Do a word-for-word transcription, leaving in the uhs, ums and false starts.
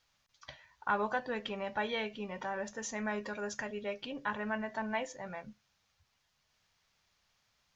Abokatuekin, epaileekin eta beste zenbait ordezkarirekin harremanetan naiz hemen.